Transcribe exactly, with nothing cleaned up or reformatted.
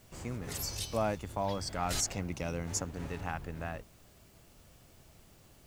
humans. But if all us gods came together and something did happen that